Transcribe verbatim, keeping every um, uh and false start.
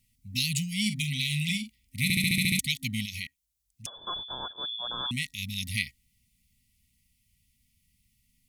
बाजुई बंगलांगली का कबीला है में आबाद है।